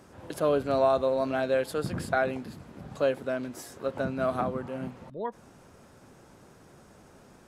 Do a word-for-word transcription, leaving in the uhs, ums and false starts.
It's always been a lot of the alumni there, so it's exciting to play for them and let them know how we're doing. More